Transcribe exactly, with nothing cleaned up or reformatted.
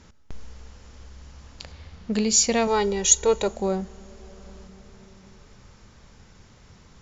глиссирование что такое